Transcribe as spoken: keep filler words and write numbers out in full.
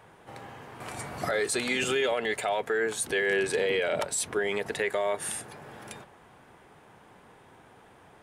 Alright, so usually on your calipers there is a uh, spring at the takeoff.